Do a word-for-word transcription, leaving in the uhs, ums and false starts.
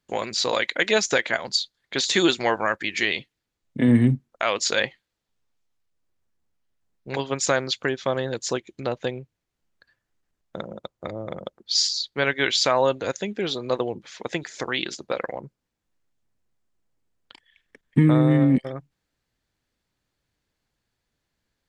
one, so like I guess that counts because two is more of an R P G, Hmm. I would say. Wolfenstein is pretty funny. That's like nothing. Uh, uh, S- Metal Gear Solid. I think there's another one before. I think three is the better one. Mm, Uh,